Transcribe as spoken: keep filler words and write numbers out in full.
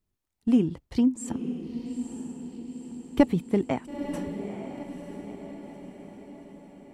Lillprinsen. Kapitel ett.